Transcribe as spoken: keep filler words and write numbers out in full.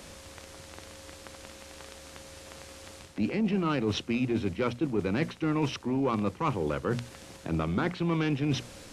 The engine idle speed is adjusted with an external screw on the throttle lever, and the maximum engine speed